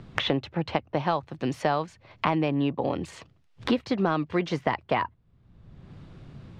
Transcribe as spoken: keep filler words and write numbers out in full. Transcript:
to protect the health of themselves and their newborns. Gifted Mum bridges that gap.